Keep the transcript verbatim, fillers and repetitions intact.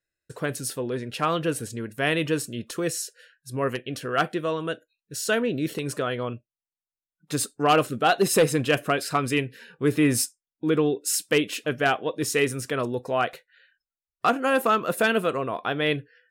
consequences for losing challenges, there's new advantages, new twists, there's more of an interactive element. There's so many new things going on. Just right off the bat this season, Jeff Probst comes in with his little speech about what this season's going to look like. I don't know if I'm a fan of it or not. I mean,